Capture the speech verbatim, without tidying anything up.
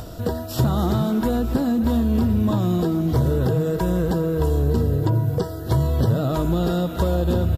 सांगत जन्मांतर राम पर